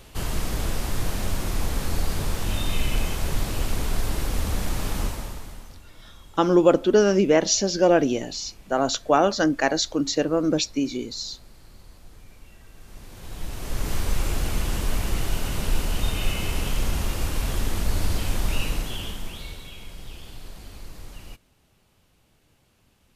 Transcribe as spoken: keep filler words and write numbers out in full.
Amb l'obertura de diverses galeries, de les quals encara es conserven vestigis.